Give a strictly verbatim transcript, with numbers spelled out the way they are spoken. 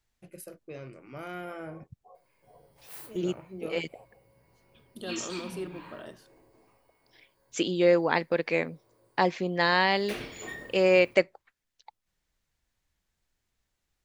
hay que estar cuidando más. No, yo, yo no, no sirvo para eso. Sí, yo igual, porque al final eh, te